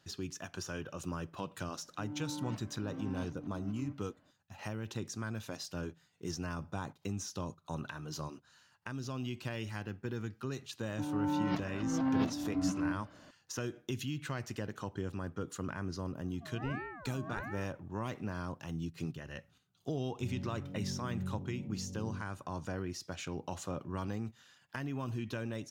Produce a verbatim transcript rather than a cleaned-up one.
this week's episode of my podcast, I just wanted to let you know that my new book, A Heretic's Manifesto, is now back in stock on Amazon. Amazon U K had a bit of a glitch there for a few days, but it's fixed now. So if you tried to get a copy of my book from Amazon and you couldn't, go back there right now and you can get it. Or if you'd like a signed copy, we still have our very special offer running. Anyone who donates